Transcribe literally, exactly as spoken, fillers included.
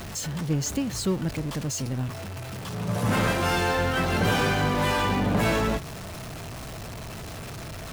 Vesti su Margherita Vassileva.